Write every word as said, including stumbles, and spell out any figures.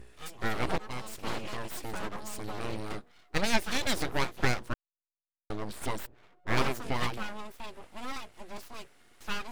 Uh, I think that's why our season was so long. I mean, as good as it went for it, it was just, I just feel like, you know, like, just like,